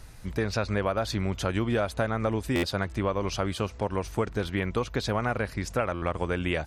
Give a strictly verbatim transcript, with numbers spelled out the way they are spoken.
Intensas nevadas y mucha lluvia hasta en Andalucía. Se han activado los avisos por los fuertes vientos que se van a registrar a lo largo del día.